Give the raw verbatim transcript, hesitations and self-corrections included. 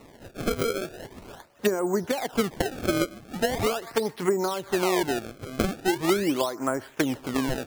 you know, we get a conception that they like things to be nice and ordered. We like most things to be nice